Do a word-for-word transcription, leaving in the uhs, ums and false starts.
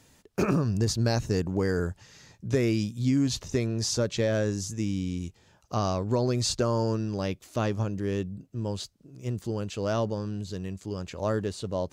this method where they used things such as the uh, Rolling Stone, like five hundred most influential albums and influential artists of all